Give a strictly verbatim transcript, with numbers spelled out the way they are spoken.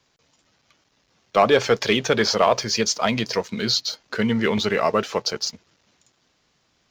Da der Vertreter des Rates jetzt eingetroffen ist, können wir unsere Arbeit fortsetzen.